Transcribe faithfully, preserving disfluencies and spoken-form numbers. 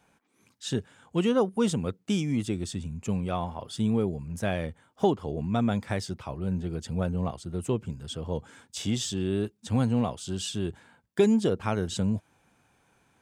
是，我觉得为什么地域这个事情重要，好，是因为我们在后头我们慢慢开始讨论这个陈冠中老师的作品的时候，其实陈冠中老师是跟着他的生活